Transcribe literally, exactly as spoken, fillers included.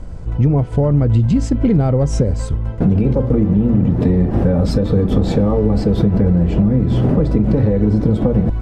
de uma forma de disciplinar o acesso. Ninguém está proibindo de ter é, acesso à rede social ou acesso à internet, não é isso. Mas tem que ter regras e transparência.